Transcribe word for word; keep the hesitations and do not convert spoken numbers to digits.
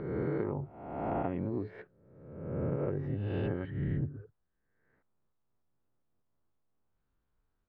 Ay, me gusta.